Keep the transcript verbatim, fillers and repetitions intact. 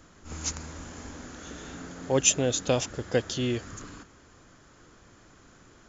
очная ставка какие